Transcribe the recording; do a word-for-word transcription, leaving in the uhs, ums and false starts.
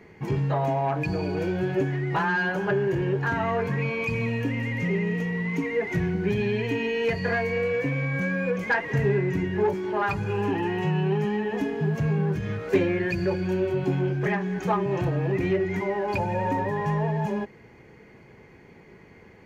สอนหนูป่ามันเอาวีวีตรึงตัดพวกคลำเป็นนุ่มพระสงฆ์เมียนโท